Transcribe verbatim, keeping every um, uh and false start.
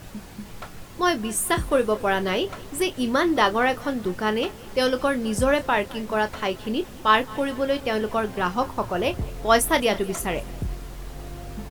মই বিশ্বাস কৰিব পৰা নাই যে ইমান ডাঙৰ এখন দোকানে তেওঁলোকৰ নিজৰে পাৰ্কিং কৰা ঠাইখিনিত পাৰ্ক কৰিবলৈ তেওঁলোকৰ গ্ৰাহকসকলে পইচা দিয়াটো বিচাৰে।